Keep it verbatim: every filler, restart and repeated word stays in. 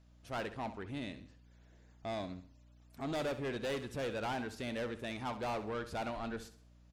try to comprehend. Um, I'm not up here today to tell you that I understand everything, how God works. I don't understand